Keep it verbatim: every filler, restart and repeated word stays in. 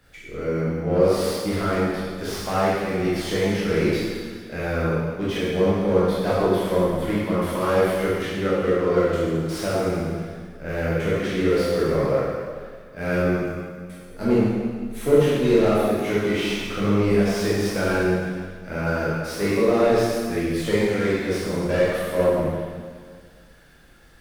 um, was behind the spike in the exchange rate, uh, which at one point doubled from three point five Turkish lira per dollar to seven uh, Turkish liras per dollar. Um, I mean, fortunately enough, the Turkish economy has since then uh, stabilized. The exchange rate has come back from